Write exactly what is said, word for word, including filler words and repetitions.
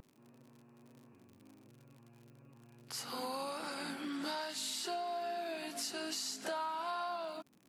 Tore my shirt to stop.